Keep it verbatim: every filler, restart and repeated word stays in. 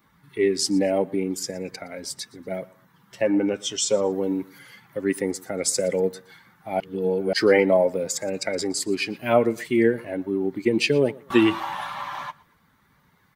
is now being sanitized. In about ten minutes or so, when everything's kind of settled, uh, we'll drain all the sanitizing solution out of here and we will begin chilling. The